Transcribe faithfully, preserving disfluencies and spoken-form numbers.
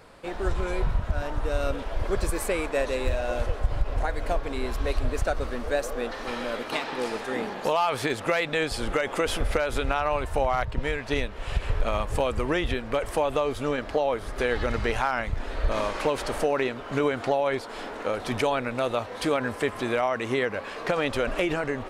Neighborhood, and um, what does it say that a uh, private company is making this type of investment in uh, the capital of dreams? Well, obviously it's great news. It's a great Christmas present, not only for our community and uh, for the region, but for those new employees that they're going to be hiring. Uh, close to forty new employees uh, to join another two hundred fifty that are already here to come into an eight hundred